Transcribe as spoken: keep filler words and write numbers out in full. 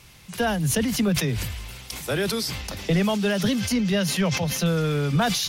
Stan, salut Timothée. Salut à tous. Et les membres de la Dream Team bien sûr pour ce match